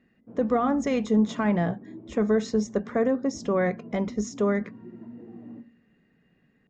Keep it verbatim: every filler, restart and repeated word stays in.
The Bronze Age in China traverses the protohistoric and historic